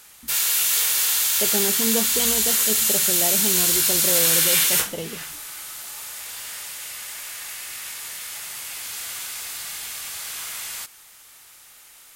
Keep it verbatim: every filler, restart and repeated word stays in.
Se conocen dos planetas extrasolares en órbita alrededor de esta estrella.